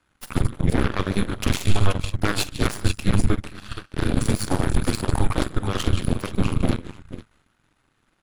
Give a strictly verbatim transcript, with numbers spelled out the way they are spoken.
ale jednocześnie ma nam się dać język, język wysłany, wysoko każdy nasze do tego, żeby